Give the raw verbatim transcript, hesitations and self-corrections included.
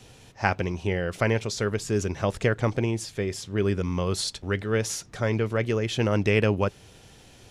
happening here. Financial services and healthcare companies face really the most rigorous kind of regulation on data. What